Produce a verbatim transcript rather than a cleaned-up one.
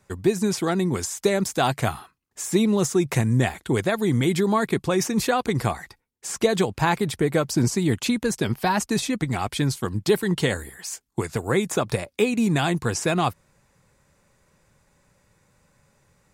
your business running with Stamps dot com. Seamlessly connect with every major marketplace and shopping cart. Schedule package pickups and see your cheapest and fastest shipping options from different carriers with rates up to eighty-nine percent off.